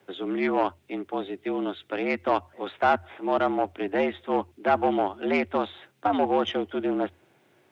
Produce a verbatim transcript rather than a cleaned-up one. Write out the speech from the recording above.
razumljivo in pozitivno sprejeto. Ostati moramo pri dejstvu, da bomo letos, pa mogoče tudi v naslednjem